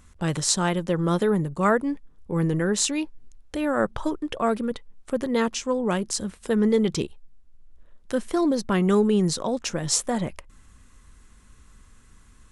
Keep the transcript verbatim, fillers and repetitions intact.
by the side of their mother in the garden or in the nursery, they are a potent argument for the natural rights of femininity. The film is by no means ultra-aesthetic.